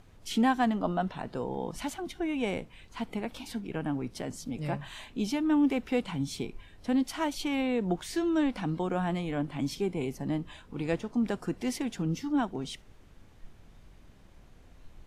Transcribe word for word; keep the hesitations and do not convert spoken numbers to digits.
지나가는 것만 봐도 사상 초유의 사태가 계속 일어나고 있지 않습니까? 네. 이재명 대표의 단식, 저는 사실 목숨을 담보로 하는 이런 단식에 대해서는 우리가 조금 더 그 뜻을 존중하고 싶